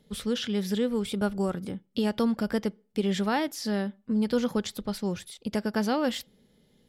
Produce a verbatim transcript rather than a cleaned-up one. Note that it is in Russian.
услышали взрывы у себя в городе. И о том, как это переживается, мне тоже хочется послушать. И так оказалось,